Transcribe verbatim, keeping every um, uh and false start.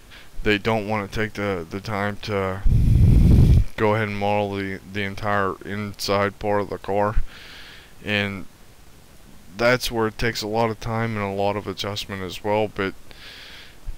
they don't want to take the, the time to go ahead and model the, the entire inside part of the car. And that's where it takes a lot of time and a lot of adjustment as well. But